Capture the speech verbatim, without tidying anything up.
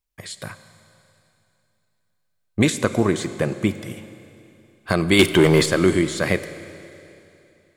Mistä? Mistä Kuri sitten piti? Hän viihtyi niissä lyhyissä hetkissä.